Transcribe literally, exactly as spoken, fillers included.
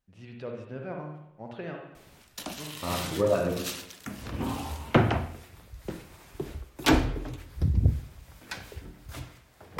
dix-huit heures dix-neuf heures, hein. Rentrez, hein. Ah, voilà. Donc.